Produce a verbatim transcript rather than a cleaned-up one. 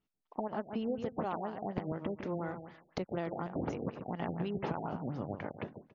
On appeal, the trial and the verdict were declared unsafe, and a retrial was ordered.